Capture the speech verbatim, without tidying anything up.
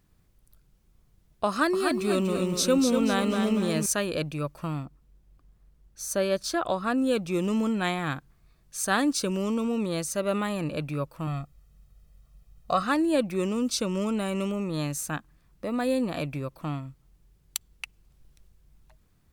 Ɔha ne aduonu nkyɛmu nan no mu mmiɛnsa yɛ aduɔkron. Sɛ yɛkyɛ ɔha ne aduonu mu nan a, saa nkyɛmu no mu mmiɛnsa bɛma yɛn aduɔkron. Ɔha ne aduonu nkyɛmu nan no mu mmiɛnsa bɛma yɛnya aduɔkron.